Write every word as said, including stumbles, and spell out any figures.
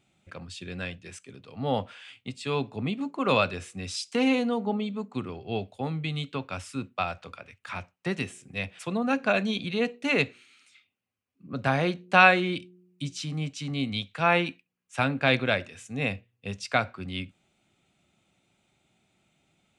かもしれないんですけれども、一応ゴミ袋はですね、指定のゴミ袋をコンビニとかスーパーとかで買ってですね、その中に入れて、ま、だいたいいちにちににかい、さんかいぐらいですね、え、近くに